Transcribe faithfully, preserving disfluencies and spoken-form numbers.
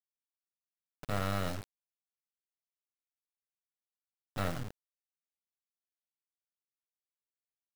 อ่าอ่า